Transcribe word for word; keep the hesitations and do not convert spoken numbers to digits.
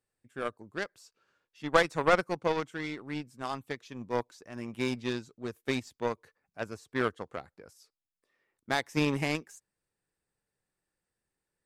patriarchal grips. She writes heretical poetry, reads nonfiction books, and engages with Facebook as a spiritual practice. Maxine Hanks